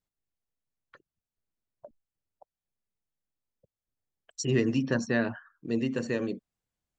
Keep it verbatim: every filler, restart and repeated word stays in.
Sí, bendita sea, bendita sea mi